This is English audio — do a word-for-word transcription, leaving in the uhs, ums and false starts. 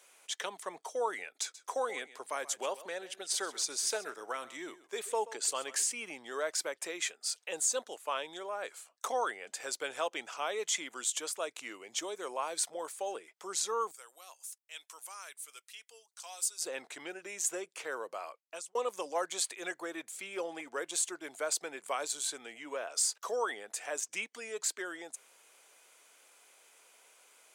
come from Corient. Corient provides wealth management services centered around you. They focus on exceeding your expectations and simplifying your life. Corient has been helping high achievers just like you enjoy their lives more fully, preserve their wealth, and provide for the people, causes, and communities they care about. As one of the largest integrated fee-only registered investment advisors in the U S, Corient has deeply experienced